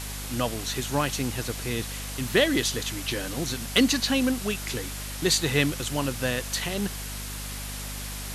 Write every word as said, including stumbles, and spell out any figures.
novels. His writing has appeared in various literary journals and Entertainment Weekly listed him as one of their ten